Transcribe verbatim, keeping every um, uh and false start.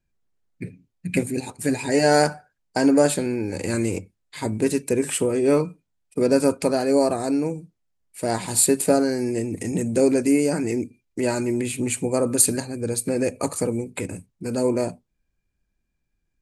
لكن في الح... في الحقيقة أنا بقى عشان يعني حبيت التاريخ شوية، فبدأت أطلع عليه وأقرأ عنه. فحسيت فعلا إن إن إن الدولة دي يعني يعني مش مش مجرد بس اللي إحنا درسناه، ده أكتر من كده، ده دولة